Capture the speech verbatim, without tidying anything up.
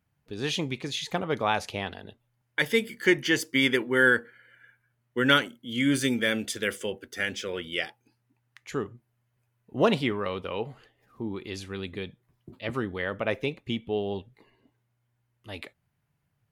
positioning because she's kind of a glass cannon. I think it could just be that we're we're not using them to their full potential yet. True. One hero, though, who is really good everywhere, but I think people like